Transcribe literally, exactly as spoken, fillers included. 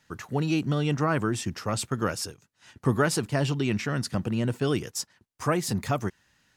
for twenty-eight million drivers who trust Progressive. Progressive Casualty Insurance Company and Affiliates. Price and coverage.